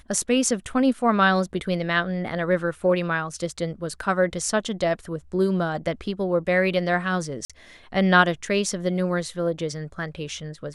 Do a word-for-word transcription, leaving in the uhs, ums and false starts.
A space of twenty-four miles between the mountain and a river forty miles distant was covered to such a depth with blue mud that people were buried in their houses, and not a trace of the numerous villages and plantations was